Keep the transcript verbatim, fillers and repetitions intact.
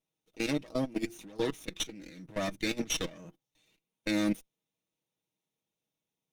read-only thriller fiction improv game show. And